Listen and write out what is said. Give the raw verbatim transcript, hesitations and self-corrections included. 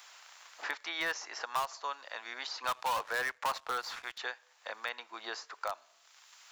fifty years is a milestone, and we wish Singapore a very prosperous future and many good years to come.